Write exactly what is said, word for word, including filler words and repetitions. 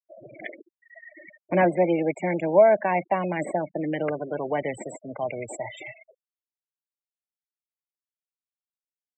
When I was ready to return to work, I found myself in the middle of a little weather system called a recession.